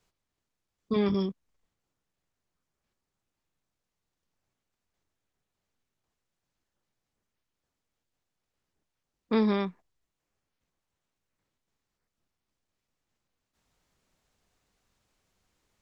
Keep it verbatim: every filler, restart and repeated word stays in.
हम्म हम्म। हम्म